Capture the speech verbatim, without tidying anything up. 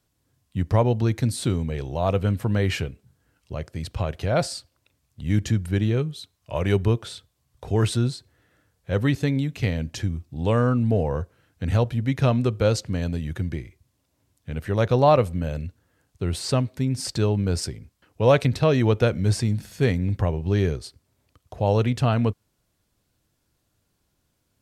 You probably consume a lot of information, like these podcasts, YouTube videos, audiobooks, courses, everything you can to learn more and help you become the best man that you can be. And if you're like a lot of men, there's something still missing. Well, I can tell you what that missing thing probably is. Quality time with